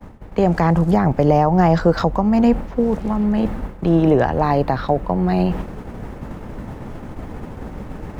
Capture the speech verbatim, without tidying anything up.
เตรียมการทุกอย่างไปแล้วไงคือเขาก็ไม่ได้พูดว่าไม่ดีหรืออะไรแต่เขาก็ไม่